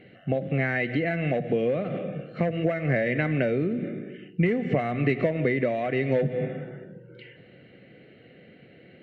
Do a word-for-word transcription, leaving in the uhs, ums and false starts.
Một ngày chỉ ăn một bữa, không quan hệ nam nữ. Nếu phạm thì con bị đọa địa ngục.